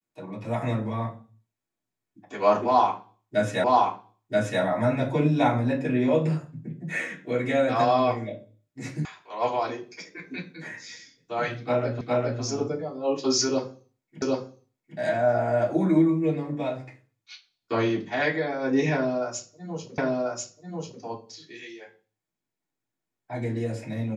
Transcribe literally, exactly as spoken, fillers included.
طب لو طلعنا أربعة؟ هتبقى أربعة. بس يا عم، أربعة. بس يا عم عملنا كل عمليات الرياضة ورجعنا تاني اه، مرة. برافو عليك. طيب، عندك غلط عندك غلط فزورة غلط. تانية ولا أنا أقول فزورة؟ آه، قول قول قول، أنا أقول بعدك. طيب، حاجة ليها أسنان ومش بتعض، إيه هي؟ حاجة ليها أسنان